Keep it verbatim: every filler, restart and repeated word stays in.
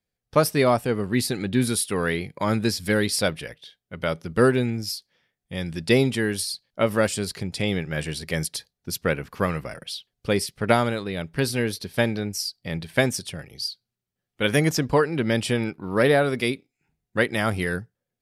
plus the author of a recent Meduza story on this very subject, about the burdens and the dangers of Russia's containment measures against the spread of coronavirus, placed predominantly on prisoners, defendants, and defense attorneys. But I think it's important to mention right out of the gate, right now here,